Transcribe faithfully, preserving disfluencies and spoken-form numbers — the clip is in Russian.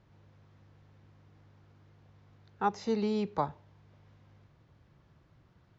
от филиппа